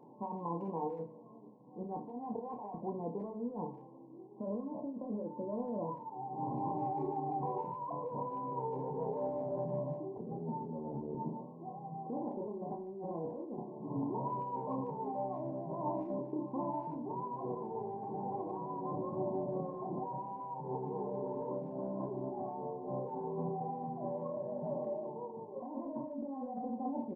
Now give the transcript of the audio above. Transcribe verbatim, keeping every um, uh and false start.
sama una vez. Y nos pone a prueba para la puñetera vida. Seguimos juntos esto, ya verás. Claro, pero yo también me lo digo.